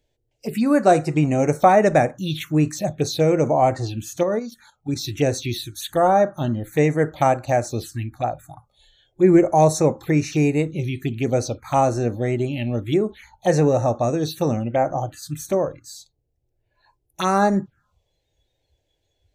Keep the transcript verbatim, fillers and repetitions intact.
If you would like to be notified about each week's episode of Autism Stories, we suggest you subscribe on your favorite podcast listening platform. We would also appreciate it if you could give us a positive rating and review, as it will help others to learn about Autism Stories. On